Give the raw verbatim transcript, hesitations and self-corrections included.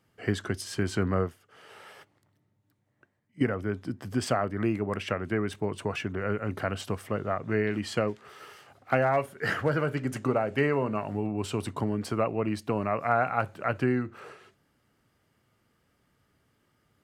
his criticism of, you know, the, the, the Saudi League and what it's trying to do with sports washing and, and kind of stuff like that, really. So I have, whether I think it's a good idea or not, and we'll, we'll sort of come on to that, what he's done, I, I, I do